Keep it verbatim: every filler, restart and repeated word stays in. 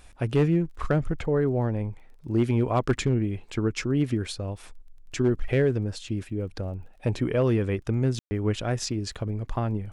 I give you peremptory warning, leaving you opportunity to retrieve yourself, to repair the mischief you have done, and to alleviate the misery which I see is coming upon you.